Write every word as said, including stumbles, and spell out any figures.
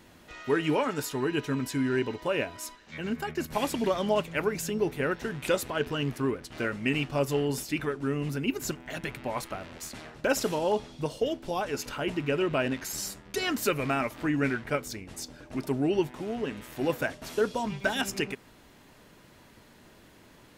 Where you are in the story determines who you're able to play as, and in fact it's possible to unlock every single character just by playing through it. There are mini puzzles, secret rooms, and even some epic boss battles. Best of all, the whole plot is tied together by an extensive amount of pre-rendered cutscenes, with the rule of cool in full effect. They're bombastic